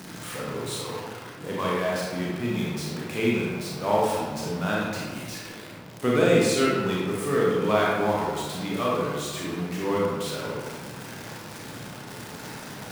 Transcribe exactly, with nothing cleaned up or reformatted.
fellow soul. They might ask the opinions of the cavens, dolphins, and manatees, for they certainly prefer the black waters to the others to enjoy themselves.